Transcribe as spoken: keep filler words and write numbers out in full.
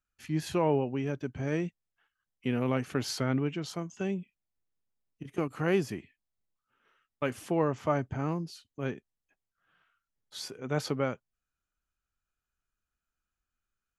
if you saw what we had to pay, you know, like for a sandwich or something, you'd go crazy. Like four or five pounds, like that's about